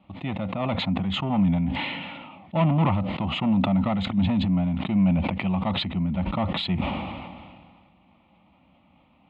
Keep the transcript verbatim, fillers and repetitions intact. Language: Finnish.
Tietää, että Aleksanteri Suominen on murhattu sunnuntaina kahdeskymmenesensimmäinen kymmenettä kello kaksikymmentäkaksi.